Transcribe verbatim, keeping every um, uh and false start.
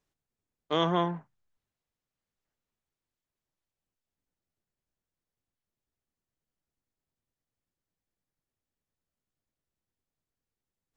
嗯哼，